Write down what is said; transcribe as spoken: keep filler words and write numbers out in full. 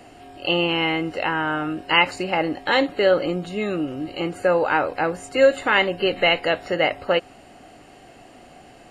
and um, I actually had an unfill in June, and so I, I was still trying to get back up to that place.